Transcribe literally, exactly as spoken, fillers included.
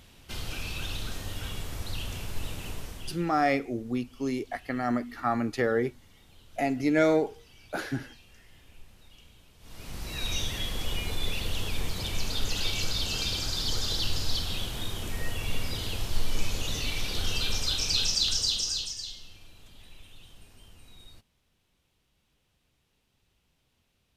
This is my weekly economic commentary. And, you know,